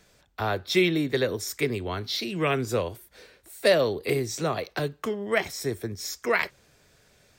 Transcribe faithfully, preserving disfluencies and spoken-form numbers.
Uh, Julie, the little skinny one, she runs off. Phil is like aggressive and scratch.